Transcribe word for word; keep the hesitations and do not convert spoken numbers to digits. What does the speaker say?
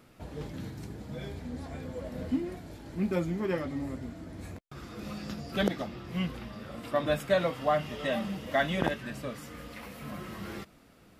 Chemical. Mm. From the scale of one to ten, can you rate the sauce?